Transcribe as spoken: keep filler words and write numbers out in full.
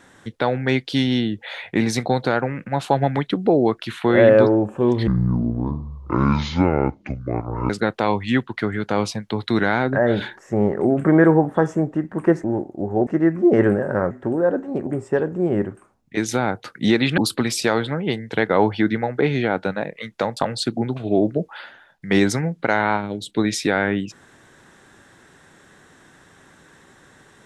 Então, meio que eles encontraram uma forma muito boa, que foi É, o, foi o Rio, né? Exato, mano. resgatar o Rio, porque o Rio estava sendo torturado. É, sim. O primeiro roubo faz sentido porque o, o roubo queria dinheiro, né? Ah, tudo era dinheiro. O em si era dinheiro. Exato. E eles, não- os policiais não iam entregar o Rio de mão beijada, né? Então, só um segundo roubo mesmo para os policiais